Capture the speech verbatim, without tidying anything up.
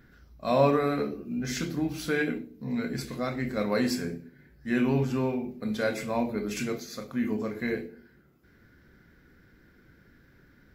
और निश्चित रूप से इस प्रकार की कार्रवाई से ये लोग जो पंचायत चुनाव के दृष्टिगत सक्रिय होकर के